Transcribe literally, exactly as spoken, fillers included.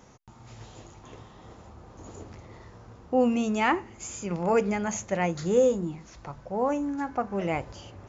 у меня сегодня настроение спокойно погулять